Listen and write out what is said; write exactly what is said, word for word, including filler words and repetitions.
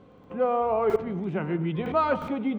Là, et puis vous avez mis des masques, dis donc.